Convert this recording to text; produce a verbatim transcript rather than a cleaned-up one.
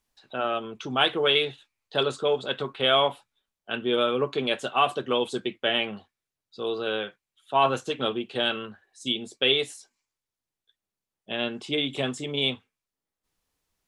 um, two microwave telescopes I took care of, and we were looking at the afterglow of the Big Bang. So the farthest signal we can see in space. And here you can see me